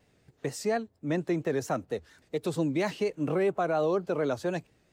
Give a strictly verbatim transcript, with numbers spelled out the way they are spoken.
especialmente interesante. Esto es un viaje reparador de relaciones